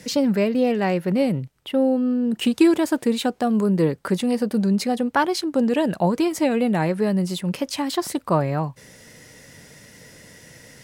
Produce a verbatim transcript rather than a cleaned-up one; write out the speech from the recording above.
신 벨리의 라이브는 좀 귀 기울여서 들으셨던 분들, 그중에서도 눈치가 좀 빠르신 분들은 어디에서 열린 라이브였는지 좀 캐치하셨을 거예요.